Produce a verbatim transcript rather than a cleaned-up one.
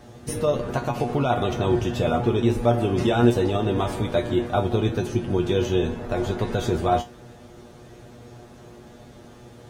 Jest to taka popularność nauczyciela, który jest bardzo lubiany, ceniony, ma swój taki autorytet wśród młodzieży, także to też jest ważne.